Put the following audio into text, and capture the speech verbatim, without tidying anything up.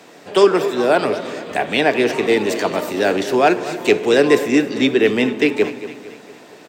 Todos los ciudadanos, también aquellos que tienen discapacidad visual, que puedan decidir libremente que